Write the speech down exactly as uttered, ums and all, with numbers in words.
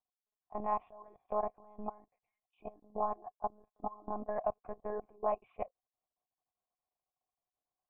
A National Historic Landmark, she is one of the small number of preserved lightships.